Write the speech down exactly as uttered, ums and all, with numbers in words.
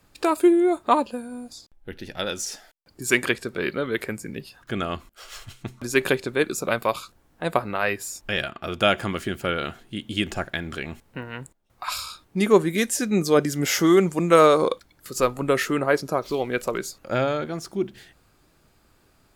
Dafür alles. Wirklich alles. Die senkrechte Welt, ne? Wer kennt sie nicht? Genau. Die senkrechte Welt ist halt einfach, einfach nice. Ja, also da kann man auf jeden Fall jeden Tag einbringen. Mhm. Ach, Nico, wie geht's dir denn so an diesem schönen, wunder, wunderschönen heißen Tag? So, um jetzt hab ich's. Äh, ganz gut.